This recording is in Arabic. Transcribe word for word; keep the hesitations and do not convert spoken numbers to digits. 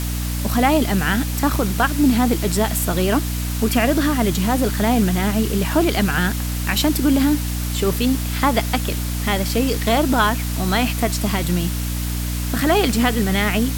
وخلايا الأمعاء تأخذ بعض من هذه الأجزاء الصغيرة وتعرضها على جهاز الخلايا المناعي اللي حول الأمعاء عشان تقول لها شوفي هذا أكل، هذا شيء غير ضار وما يحتاج تهاجميه. فخلايا الجهاز المناعي